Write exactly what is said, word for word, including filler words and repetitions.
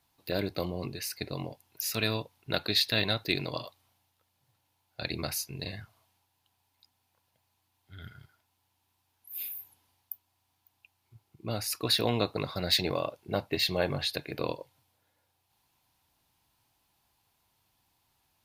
であると思うんですけども、それをなくしたいなというのはありますね。うん、まあ少し音楽の話にはなってしまいましたけど、